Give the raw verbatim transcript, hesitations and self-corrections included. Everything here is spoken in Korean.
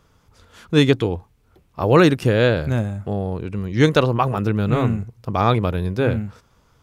근데 이게 또 아 원래 이렇게 네. 어 요즘 유행 따라서 막 만들면은 음. 다 망하기 마련인데 음.